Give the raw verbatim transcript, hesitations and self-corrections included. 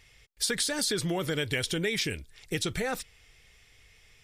Success is more than a destination. It's a path